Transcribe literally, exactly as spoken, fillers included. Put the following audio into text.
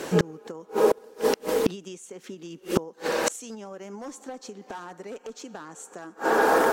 nudo. Gli disse Filippo: Signore, mostraci il Padre e ci basta.